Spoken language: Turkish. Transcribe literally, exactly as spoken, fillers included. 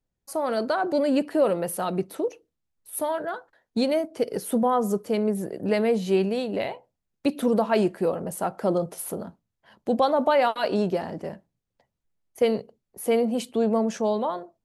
Sonra da bunu yıkıyorum mesela bir tur. Sonra yine te- su bazlı temizleme jeliyle bir tur daha yıkıyorum mesela kalıntısını. Bu bana bayağı iyi geldi. Senin, senin hiç duymamış olman